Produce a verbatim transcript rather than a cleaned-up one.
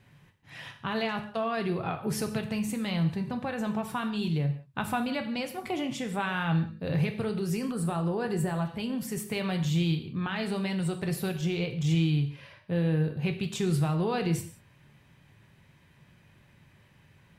aleatório o seu pertencimento. Então, por exemplo, a família. A família, mesmo que a gente vá reproduzindo os valores, ela tem um sistema de mais ou menos opressor de, de uh, repetir os valores.